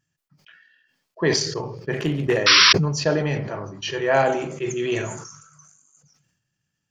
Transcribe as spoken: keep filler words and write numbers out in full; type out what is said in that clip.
Questo perché gli dei non si alimentano di cereali e di vino.